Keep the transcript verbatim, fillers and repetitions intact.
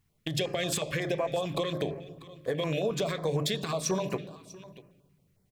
ନିଜ ପାଇଁ ସଫେଇ ଦେବା ବନ୍ଦ କରନ୍ତୁ ଏବଂ ମୁଁ ଯାହା କହୁଛି ତାହା ଶୁଣନ୍ତୁ।